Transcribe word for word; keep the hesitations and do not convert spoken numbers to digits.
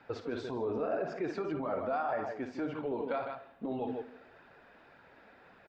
as pessoas, ah, esqueceu de guardar, esqueceu de colocar num local.